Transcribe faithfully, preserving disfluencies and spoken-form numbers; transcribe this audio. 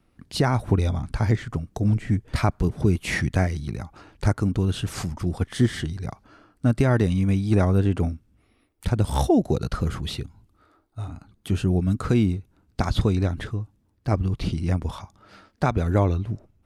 加互联网它还是种工具，它不会取代医疗，它更多的是辅助和支持医疗。那第二点，因为医疗的这种它的后果的特殊性啊，就是我们可以打错一辆车，大不了体验不好，大不了绕了路，